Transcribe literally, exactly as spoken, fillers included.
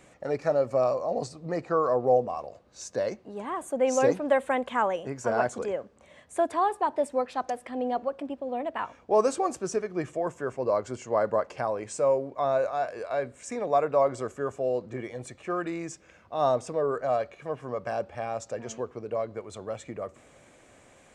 and they kind of uh, almost make her a role model. Stay. Yeah, so they learn Stay. from their friend Callie exactly. on what to do. So tell us about this workshop that's coming up. What can people learn about? Well, this one's specifically for fearful dogs, which is why I brought Callie. So uh, I, I've seen a lot of dogs that are fearful due to insecurities. Um, some are uh, coming from a bad past. I just worked with a dog that was a rescue dog